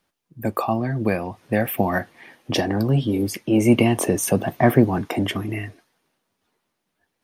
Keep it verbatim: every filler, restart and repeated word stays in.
The caller will, therefore, generally use easy dances so that everyone can join in.